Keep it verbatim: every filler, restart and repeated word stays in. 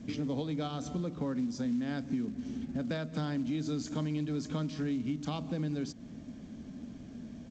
Of the Holy Gospel according to Saint Matthew. At that time, Jesus, coming into his country, he taught them in their